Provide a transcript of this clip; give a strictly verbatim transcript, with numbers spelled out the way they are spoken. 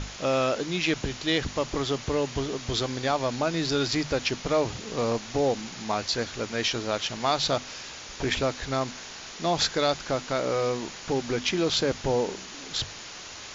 Uh, nižje pri tleh pa pravzaprav bo, bo zamenjava manj izrazita, čeprav uh, bo malce hladnejša zračna masa prišla k nam. No, skratka, ka, uh, pooblačilo se je po